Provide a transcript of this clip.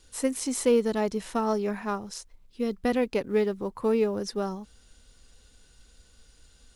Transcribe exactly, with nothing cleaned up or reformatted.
Since you say that I defile your house, you had better get rid of O Koyo as well.